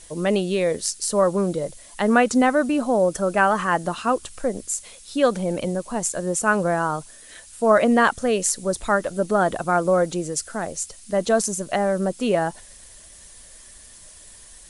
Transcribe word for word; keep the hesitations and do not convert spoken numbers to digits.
many years, sore wounded, and might never be whole till Galahad the Haut Prince healed him in the quest of the Sangreal, for in that place was part of the blood of our Lord Jesus Christ, that Joseph of Arimathea